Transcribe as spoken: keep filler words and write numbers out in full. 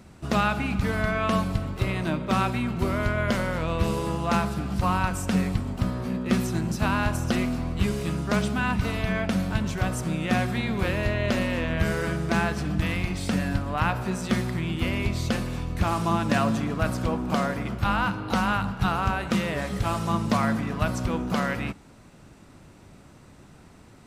Barbie girl in a Barbie world, life in plastic, it's fantastic. You can brush my hair, undress me everywhere. Imagination, life is your creation. Come on L G, let's go party. Ah, ah, ah, yeah. Come on Barbie, let's go party.